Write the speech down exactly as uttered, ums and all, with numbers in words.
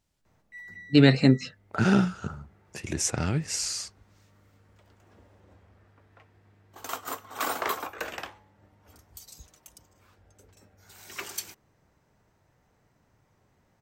Divergencia. Si le sabes.